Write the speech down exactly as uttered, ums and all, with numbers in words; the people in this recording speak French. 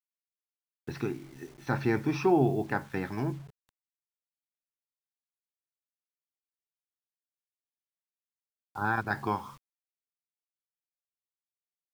Parce que ça fait un peu chaud au Cap-Vert, non? Ah, d'accord.